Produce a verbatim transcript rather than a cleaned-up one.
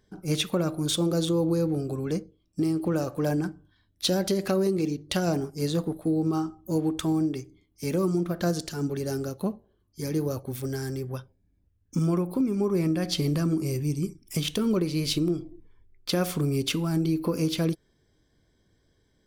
ekikola ku nsonga z'obwebungulule n'enkulaakulana kyateekawo engeri ttaano ez'okukuuma obutonde era omuntu ataazitambulirangako yali wa kuvunaanibwa. Mu lukumi mu lwenda kyenda mu ebiri ekitongole kye kimu kyafulumya ekiwandiiko ekyali